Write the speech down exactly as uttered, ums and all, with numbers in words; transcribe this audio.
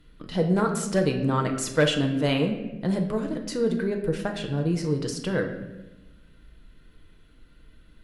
had not studied non-expression in vain, and had brought it to a degree of perfection not easily disturbed.